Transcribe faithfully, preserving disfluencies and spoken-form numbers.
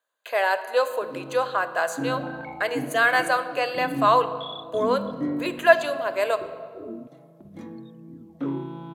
खेळांतल्यो फटीच्यो हातासण्यो आनी जाणा जावन केल्ले फाऊल पळोवन विटलो जीव म्हागेलो.